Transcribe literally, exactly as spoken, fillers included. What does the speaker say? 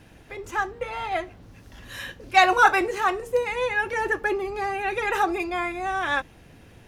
เป็นฉันเด้แกลงมาเป็นฉันสิแล้วแกจะเป็นยังไงแล้วแกทำยังไงอะ